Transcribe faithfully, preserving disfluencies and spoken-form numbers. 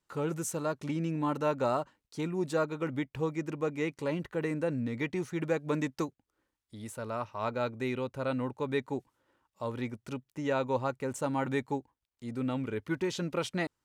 ಕಳ್ದ್ ಸಲ ಕ್ಲೀನಿಂಗ್ ಮಾಡ್ದಾಗ ಕೆಲ್ವು ಜಾಗಗಳ್ ಬಿಟ್ಹೋಗಿದ್ರ್ ಬಗ್ಗೆ ಕ್ಲೈಂಟ್ ಕಡೆಯಿಂದ ನೆಗೆಟಿವ್ ಫೀಡ್ಬ್ಯಾಕ್ ಬಂದಿತ್ತು. ಈ ಸಲ ಹಾಗಾಗ್ದೇ ಇರೋ ಥರ ನೋಡ್ಕೋಬೇಕು, ಅವ್ರಿಗ್ ತೃಪ್ತಿಯಾಗೋ ಹಾಗ್ ಕೆಲ್ಸ ಮಾಡ್ಬೇಕು. ಇದು ನಮ್ ರೆಪ್ಯುಟೇಷನ್ ಪ್ರಶ್ನೆ.